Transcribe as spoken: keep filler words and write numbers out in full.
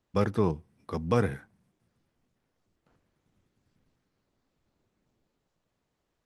गब्बर तो गब्बर है।